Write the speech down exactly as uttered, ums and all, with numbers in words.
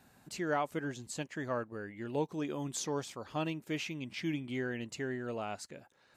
Frontier Outfitters and Century Hardware, your locally owned source for hunting, fishing, and shooting gear in interior Alaska.